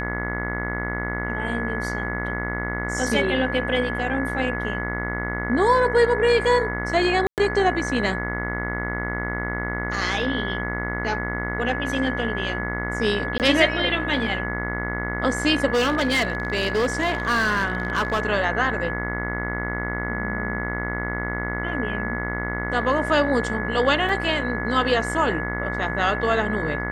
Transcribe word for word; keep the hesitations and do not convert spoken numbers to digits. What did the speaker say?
Ay, Dios santo. O sea Sí. que lo que predicaron fue que. No, no pudimos predicar. O sea, llegamos directo a la piscina. Ay, la pura piscina todo el día. Sí. ¿Y si se pudieron bañar? Oh, sí, se pudieron bañar de doce a cuatro de la tarde. Está bien. Tampoco fue mucho. Lo bueno era que no había sol. O sea, estaba todas las nubes.